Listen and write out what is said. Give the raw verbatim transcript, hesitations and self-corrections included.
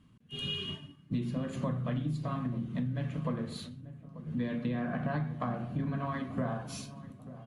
They search for Buddy's family in Metropolis, where they are attacked by humanoid rats.